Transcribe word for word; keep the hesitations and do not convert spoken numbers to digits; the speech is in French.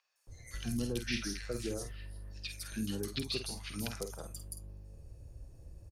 Une maladie de Chagas est une maladie potentiellement fatale.